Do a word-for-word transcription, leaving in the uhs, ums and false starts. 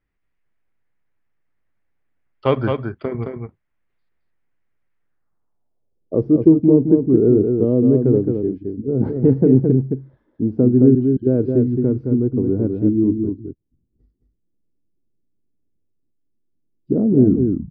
Tabii, tabii, tabii. Aslında çok mantıklı. Evet. Daha ne kadar bir şey bir şey değil mi? Yani insan dibe düşünce her şey yukarısında kalıyor. Her şey iyi oluyor. Yani